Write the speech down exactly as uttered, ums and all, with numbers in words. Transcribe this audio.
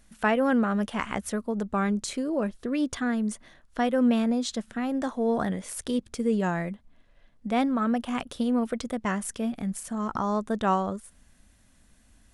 Fido and Mama Cat had circled the barn two or three times. Fido managed to find the hole and escape to the yard. Then Mama Cat came over to the basket and saw all the dolls.